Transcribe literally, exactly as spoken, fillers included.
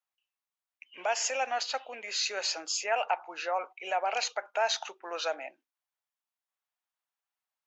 Va ser la nostra condició essencial a Pujol i la va respectar escrupolosament.